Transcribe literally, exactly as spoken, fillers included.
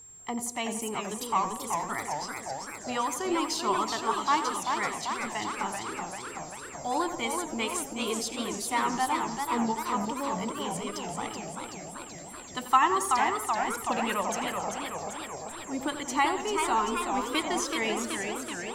and spacing of the tops is correct. We also make sure that the height is correct to prevent buzzing. All of this makes the instrument sound better and more comfortable and easier to play. The final step is putting it all together. We put the tailpiece on, we fit the strings,